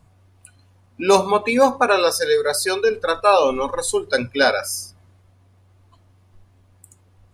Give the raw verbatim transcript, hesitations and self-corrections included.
Los motivos para la celebración del tratado no resultan claras.